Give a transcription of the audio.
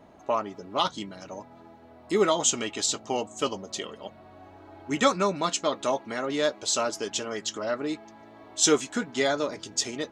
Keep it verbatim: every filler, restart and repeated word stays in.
body than rocky matter, it would also make a superb filler material. We don't know much about dark matter yet, besides that it generates gravity, so if you could gather and contain it